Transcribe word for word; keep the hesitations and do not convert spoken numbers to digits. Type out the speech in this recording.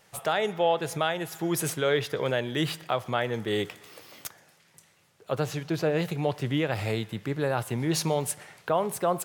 Dein Wort ist meines Fußes Leuchte und ein Licht auf meinem Weg. Also das tut uns richtig motivieren, hey, die Bibel lesen, müssen wir uns ganz, ganz